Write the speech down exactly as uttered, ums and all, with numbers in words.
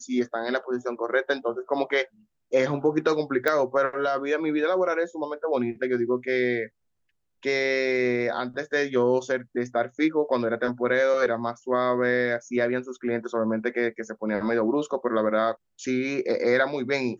si están en la posición correcta, entonces como que es un poquito complicado, pero la vida, mi vida laboral es sumamente bonita. Yo digo que, que antes de yo ser, de estar fijo, cuando era temporero, era más suave, así habían sus clientes, obviamente que, que se ponían medio bruscos, pero la verdad sí, era muy bien.